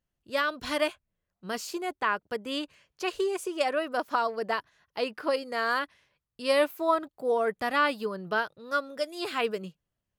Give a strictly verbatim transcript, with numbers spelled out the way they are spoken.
ꯌꯥꯝ ꯐꯔꯦ! ꯃꯁꯤꯅ ꯇꯥꯛꯄꯗꯤ ꯆꯍꯤ ꯑꯁꯤꯒꯤ ꯑꯔꯣꯏꯕ ꯐꯥꯎꯕꯗ ꯑꯩꯈꯣꯏꯅ ꯏꯌꯔꯐꯣꯟ ꯀꯣꯔ ꯇꯔꯥ ꯌꯣꯟꯕ ꯉꯝꯒꯅꯤ ꯍꯥꯏꯕꯅꯤ꯫